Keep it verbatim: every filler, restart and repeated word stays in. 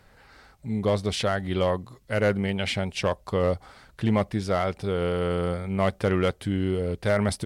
gazdaságilag eredményesen csak klimatizált, nagy területű termesztő